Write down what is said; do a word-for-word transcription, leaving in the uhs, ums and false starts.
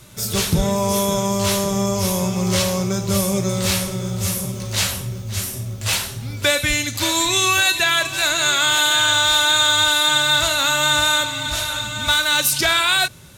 استقام لاله داره ببین کوه دردم من از کرد